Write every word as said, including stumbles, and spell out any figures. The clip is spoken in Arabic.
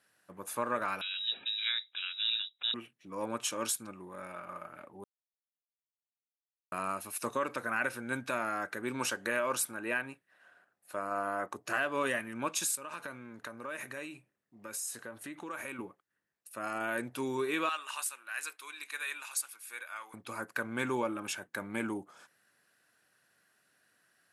بتفرج على اللي هو ماتش ارسنال و... و... فافتكرتك، انا عارف ان انت كبير مشجعي ارسنال يعني. فكنت حابب أهو، يعني الماتش الصراحة كان كان رايح جاي، بس كان فيه كورة حلوة. فانتوا ايه بقى اللي حصل؟ عايزك تقول لي كده ايه اللي حصل في الفرقة، وانتوا هتكملوا ولا مش هتكملوا؟